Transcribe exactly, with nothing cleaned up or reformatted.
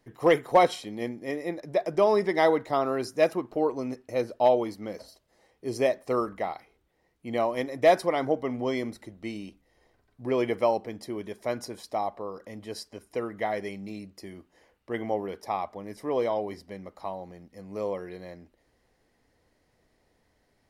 Great question. And, and, and th- the only thing I would counter is that's what Portland has always missed, is that third guy. You know, and that's what I'm hoping Williams could be, really develop into a defensive stopper and just the third guy they need to bring them over the top, when it's really always been McCollum and, and Lillard. And then